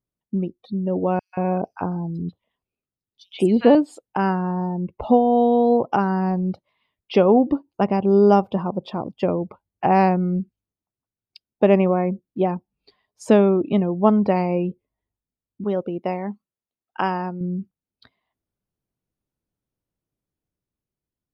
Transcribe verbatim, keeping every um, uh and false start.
meet Noah and Jesus and Paul and Job. Like, I'd love to have a chat with Job. Um, but anyway, yeah. So, you know, one day we'll be there. Um,